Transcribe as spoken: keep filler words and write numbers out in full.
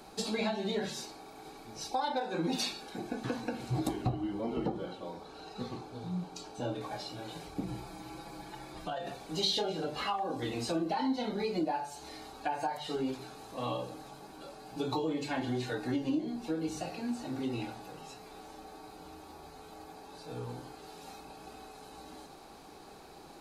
three hundred years. It's far better than wheat. Do we wonder if that's all? That's another question. But it just shows you the power of breathing. So in diaphragm breathing, that's that's actually uh, the goal you're trying to reach for breathing in thirty seconds and breathing out thirty seconds. So